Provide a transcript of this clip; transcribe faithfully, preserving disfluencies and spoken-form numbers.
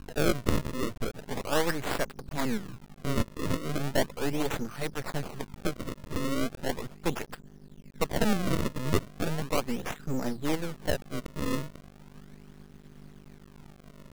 had already set upon that odious and hypersensitive people called a fidget. But then, one of the buddies whom I really felt